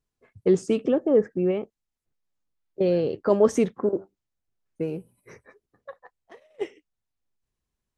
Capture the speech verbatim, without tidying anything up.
El ciclo que describe eh, cómo circula. Sí.